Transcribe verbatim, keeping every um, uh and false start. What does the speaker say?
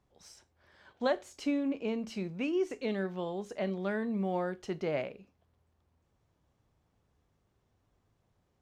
Let's tune into these intervals and learn more today.